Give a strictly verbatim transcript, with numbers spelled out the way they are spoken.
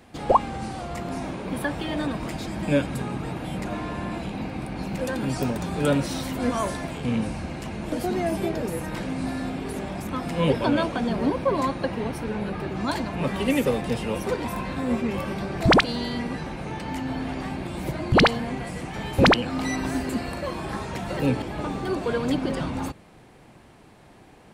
餌系なのかもしれないね。裏主。裏主。うん。ここで焼けるんですか。あ、なんかなんかね、お肉もあった気がするんだけど、ないのかな。まあ聞いてみるかどっちにしろ。そうですね。ピーン。ピーン。うん。あ、でもこれお肉じゃん。